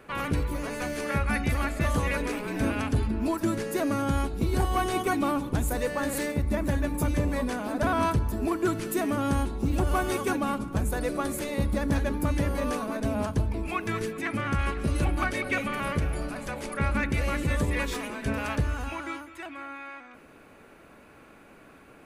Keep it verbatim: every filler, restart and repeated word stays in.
Mudutema, Mupanikema, Ansa de Panse, Temem Mabenara. Mudutema, Mupanikema, Ansa de Panse, Temem Mabenara. Mudutema, Mupanikema, Ansa Furaga di Masese.